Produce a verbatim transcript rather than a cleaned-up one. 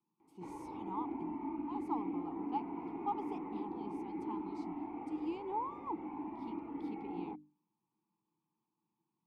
They stood up and that's all of a little bit. What was the earliest suntan lotion? Do you know? Keep, keep it here.